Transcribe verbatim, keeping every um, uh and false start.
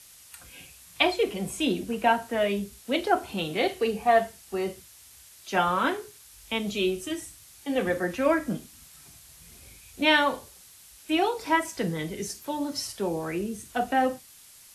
As you can see, we got the window painted. We have with John and Jesus in the River Jordan. Now, the Old Testament is full of stories about